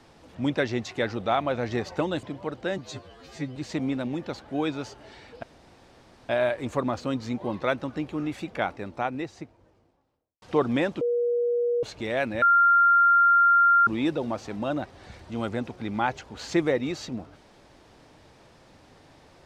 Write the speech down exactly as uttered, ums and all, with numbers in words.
Muita gente quer ajudar, mas a gestão é muito importante, se dissemina muitas coisas, é, informações desencontradas, então tem que unificar, tentar nesse tormento que é, né, destruída uma semana de um evento climático severíssimo,